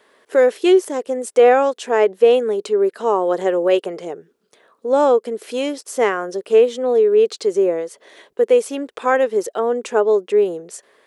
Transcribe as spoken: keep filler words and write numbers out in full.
For a few seconds, Daryl tried vainly to recall what had awakened him. Low, confused sounds occasionally reached his ears, but they seemed part of his own troubled dreams.